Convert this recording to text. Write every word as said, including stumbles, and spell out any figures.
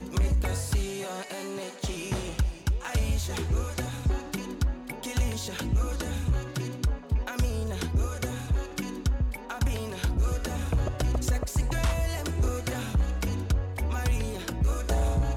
Make I see your energy. Aisha, Kilisha, Amina, Abina, sexy girl, Maria,